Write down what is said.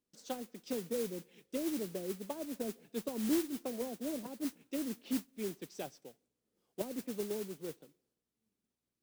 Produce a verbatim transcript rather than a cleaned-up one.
tries to kill David, David obeys. The Bible says that Saul moves him somewhere else. You know what happens? David keeps being successful. Why? Because the Lord was with him.